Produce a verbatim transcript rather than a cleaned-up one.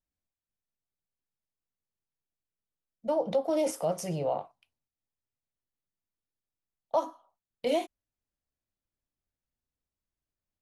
ど、どこですか次は？あ、え